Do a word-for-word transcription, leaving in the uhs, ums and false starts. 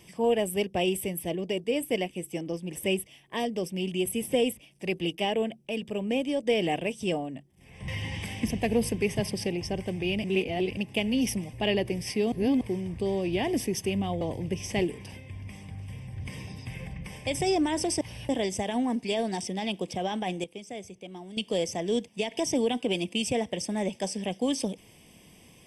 mejoras del país en salud desde la gestión dos mil seis al dos mil dieciséis triplicaron el promedio de la región. En Santa Cruz se empieza a socializar también el, el mecanismo para la atención junto ya al sistema de salud. El seis de marzo se realizará un ampliado nacional en Cochabamba en defensa del Sistema Único de Salud, ya que aseguran que beneficia a las personas de escasos recursos.